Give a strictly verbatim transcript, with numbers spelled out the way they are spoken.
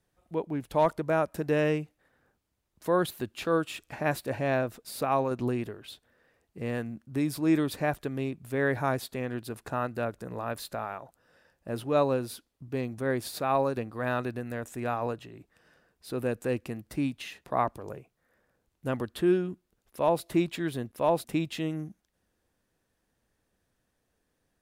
what we've talked about today. First, the church has to have solid leaders. And these leaders have to meet very high standards of conduct and lifestyle, as well as being very solid and grounded in their theology so that they can teach properly. Number two, false teachers and false teaching